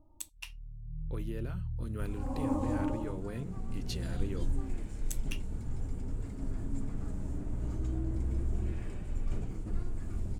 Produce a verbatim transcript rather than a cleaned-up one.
Oyela onywalo lutinone aryo weng i ceng aryo.